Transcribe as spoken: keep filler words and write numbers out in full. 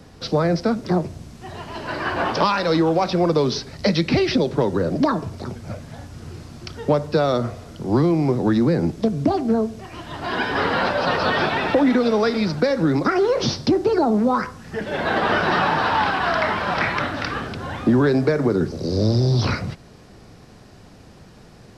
flying stuff? No. Oh, I know, you were watching one of those educational programs. No, no. What, uh, room were you in? The bedroom. What were you doing in the ladies' bedroom? Are you stupid or what? You were in bed with her. Yeah.